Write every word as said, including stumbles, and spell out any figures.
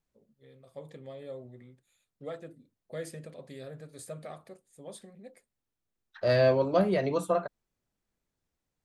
نقاوة المية وال- والوقت كويس ان انت تقضيه، هل انت بتستمتع اكتر في مصر من هناك؟ آه والله يعني بص،